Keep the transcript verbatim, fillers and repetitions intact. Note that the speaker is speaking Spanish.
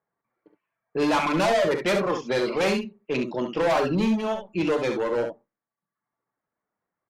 La manada de perros del rey encontró al niño y lo devoró.